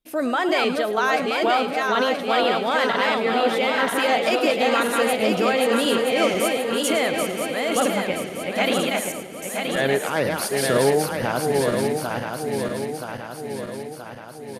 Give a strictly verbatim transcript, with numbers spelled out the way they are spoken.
For Monday, July twelfth, twenty twenty-one, I am your host, Jan Garcia, aka Monsis, and joining me is Tim, motherfucking Eddie. And I am so happy.